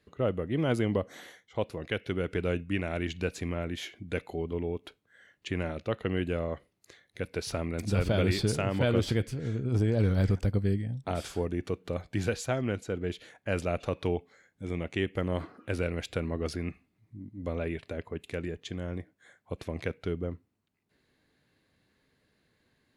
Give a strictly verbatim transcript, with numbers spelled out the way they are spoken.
Krajba a gimnáziumba, és hatvankettőben például egy bináris, decimális dekódolót csináltak, ami ugye a kettes számrendszerbeli számokat felelősséget azért előállították a végén. Átfordította a tízes számrendszerbe, és ez látható ezen a képen, a Ezermester magazinban leírták, hogy kell ilyet csinálni hatvankettőben.